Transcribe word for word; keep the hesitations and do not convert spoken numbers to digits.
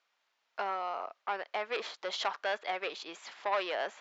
uh on average the shortest average is four years